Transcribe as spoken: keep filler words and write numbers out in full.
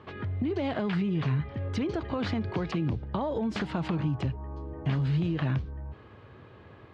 Nu bij Elvira. twintig procent korting op al onze favorieten. Elvira.